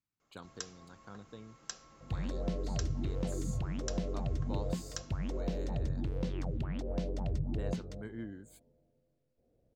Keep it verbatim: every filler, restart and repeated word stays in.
jumping and that kind of thing. And it's a boss where there's a move